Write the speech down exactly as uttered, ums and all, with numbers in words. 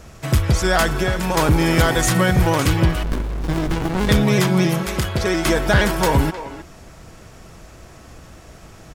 Say I get money, I dey spend money. And me, me, say you get time for me.